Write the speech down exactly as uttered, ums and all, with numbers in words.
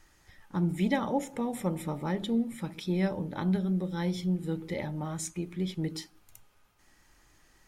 Am Wiederaufbau von Verwaltung, Verkehr und anderen Bereichen wirkte er maßgeblich mit.